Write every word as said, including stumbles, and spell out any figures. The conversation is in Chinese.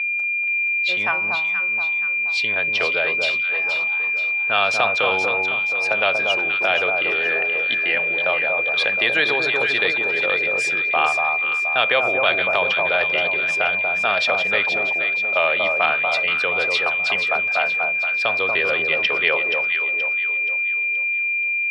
心心很揪在一起。那上周三大指数大概都跌 一点五 到 两个百分点，跌最多是科技类股跌了 二点四八， 那标普五百跟道琼大概跌 一点三， 那小型类股呃一反前一周的强劲反弹，上周跌了 一点九六。